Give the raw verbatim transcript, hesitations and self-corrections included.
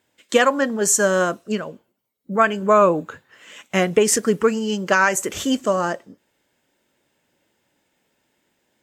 Gettleman was, uh, you know, running rogue and basically bringing in guys that he thought